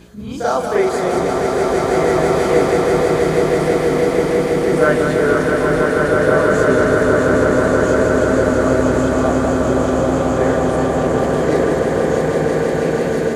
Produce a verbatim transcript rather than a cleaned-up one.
South-facing right here.